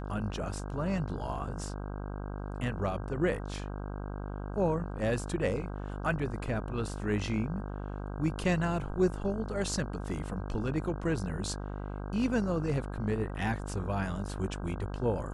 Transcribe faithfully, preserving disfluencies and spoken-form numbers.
unjust land laws and rob the rich. Or, as today, under the capitalist regime, we cannot withhold our sympathy from political prisoners, even though they have committed acts of violence which we deplore.